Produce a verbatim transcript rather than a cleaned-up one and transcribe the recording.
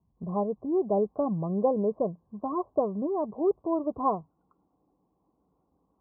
भारतीय दल का मंगल मिशन वास्तव में अभूतपूर्व था।